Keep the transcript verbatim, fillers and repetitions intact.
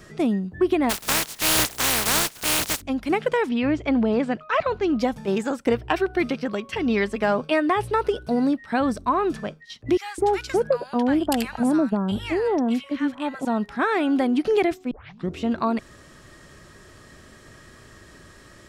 thing. We can have and connect with our viewers in ways that I don't think Jeff Bezos could have ever predicted like ten years ago. And that's not the only pros on Twitch. Because well, Twitch, Twitch is owned, owned by, by Amazon, Amazon and, and if you have Amazon Prime, then you can get a free subscription on